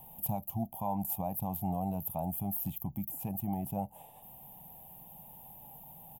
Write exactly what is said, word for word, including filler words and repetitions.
Takthubraum zweitausendneunhundertdreiundfünfzig Kubikzentimeter.